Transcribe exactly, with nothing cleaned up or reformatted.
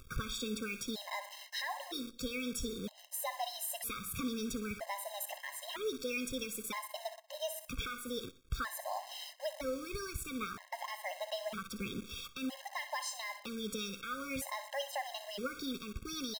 question to our team of how do we guarantee somebody's success coming into work with us in this capacity? How do we guarantee their success in the biggest capacity possible with the littlest amount of effort that they would have to bring? And we put that question up and we did hours of brainstorming and working and planning